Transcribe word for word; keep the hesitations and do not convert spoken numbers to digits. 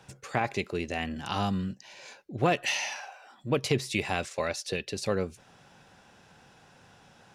Practically then, um, what what tips do you have for us to to sort of